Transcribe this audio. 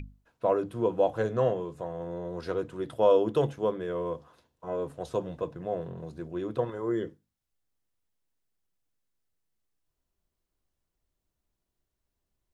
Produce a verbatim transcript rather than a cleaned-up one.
Faire le tout, bon après non, enfin on gérait tous les trois autant, tu vois, mais euh, euh, François, mon pape et moi, on, on se débrouillait autant, mais oui.